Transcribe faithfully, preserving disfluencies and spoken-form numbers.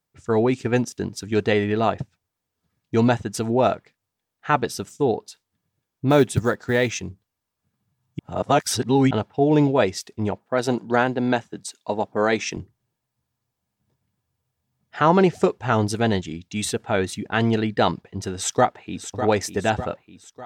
for a week of incidents of your daily life, your methods of work, habits of thought, modes of recreation, an appalling waste in your present random methods of operation. How many foot-pounds of energy do you suppose you annually dump into the scrap heap of wasted effort?